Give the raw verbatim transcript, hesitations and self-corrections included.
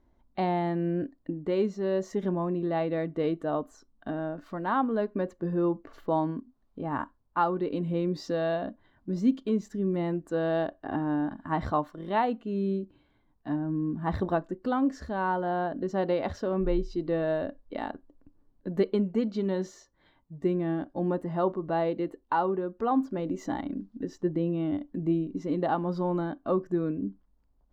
En deze ceremonieleider deed dat uh, voornamelijk met behulp van ja, oude inheemse muziekinstrumenten. Uh, hij gaf reiki. Um, hij gebruikte klankschalen. Dus hij deed echt zo een beetje de, ja, de indigenous dingen om me te helpen bij dit oude plantmedicijn. Dus de dingen die ze in de Amazone ook doen.